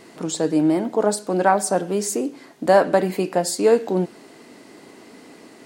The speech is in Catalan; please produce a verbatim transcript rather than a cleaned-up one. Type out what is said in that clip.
El procediment correspondrà al servici de verificació i control